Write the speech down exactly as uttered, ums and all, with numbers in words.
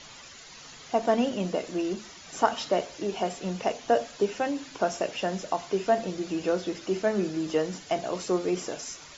happening in that way, such that it has impacted different perceptions of different individuals with different religions and also races.